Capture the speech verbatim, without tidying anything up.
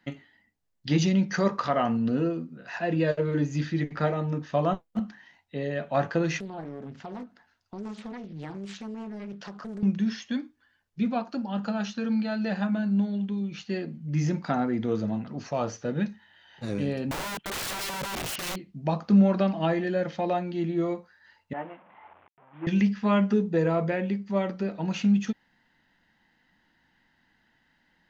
Gecenin kör karanlığı, her yer böyle zifiri karanlık falan. Ee, arkadaşımı arıyorum falan. Ondan sonra yanlışlamaya böyle bir takıldım, düştüm. Bir baktım arkadaşlarım geldi, hemen ne oldu işte, bizim kanadaydı o zaman, ufağız tabii. Evet. Ee, şey, baktım oradan aileler falan geliyor. Yani birlik vardı, beraberlik vardı ama şimdi çok